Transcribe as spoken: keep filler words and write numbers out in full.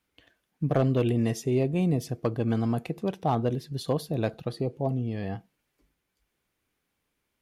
Branduolinėse jėgainėse pagaminama ketvirtadalis visos elektros Japonijoje.